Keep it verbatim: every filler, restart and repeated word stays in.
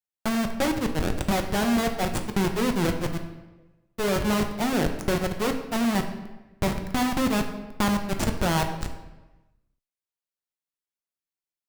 Unthinkers had done their best to be devious, to have made errors with a good plan, and conjured up some of the surprise.